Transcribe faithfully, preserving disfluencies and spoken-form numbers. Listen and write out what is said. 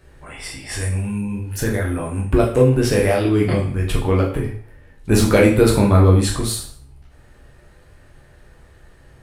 Güey, sí, en un cerealón, un platón de cereal, güey, con, de chocolate. De Zucaritas con malvaviscos.